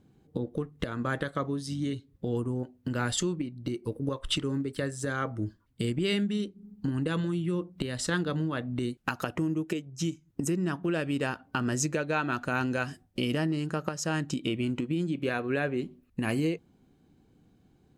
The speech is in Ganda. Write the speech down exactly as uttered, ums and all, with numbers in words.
okutta mbaatakabuzi ye olwo ng'asuubidde okugwa ku kirombe kya zaabu. Ebyembi munda mu yo teyasangamu wadde akatundu k'eggi. Nze nakulabira amaziga g'amakanga era ne nkakasa nti ebintu bingi bya bulabe, naye